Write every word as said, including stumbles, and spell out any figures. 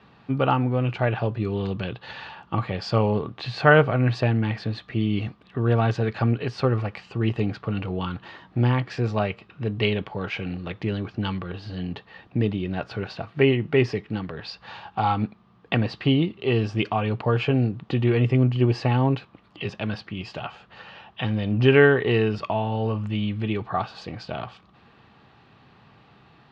but I'm going to try to help you a little bit. Okay, so to sort of understand Maximus P, realize that it comes, it's sort of like three things put into one. Max is like the data portion, like dealing with numbers and MIDI and that sort of stuff, very basic numbers. Um, M S P is the audio portion. To do anything to do with sound is M S P stuff. And then Jitter is all of the video processing stuff.